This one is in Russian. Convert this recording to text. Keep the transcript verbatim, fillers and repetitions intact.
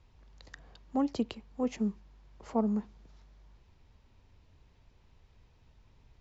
мультики учим формы